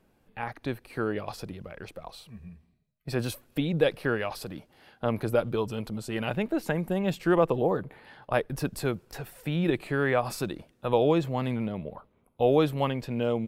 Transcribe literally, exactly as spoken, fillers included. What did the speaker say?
active curiosity about your spouse. Mm-hmm. He said, just feed that curiosity, because um, that builds intimacy. And I think the same thing is true about the Lord. Like to, to, to feed a curiosity of always wanting to know more, always wanting to know